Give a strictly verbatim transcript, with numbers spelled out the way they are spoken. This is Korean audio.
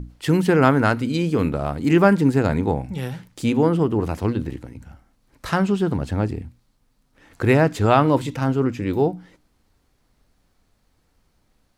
증세를 하면 나한테 이익이 온다. 일반 증세가 아니고 예. 기본소득으로 다 돌려드릴 거니까. 탄소세도 마찬가지예요. 그래야 저항 없이 탄소를 줄이고